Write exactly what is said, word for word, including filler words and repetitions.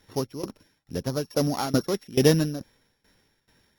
ፎች ወቅት ለተፈጸሙ አመጾች የደህንነት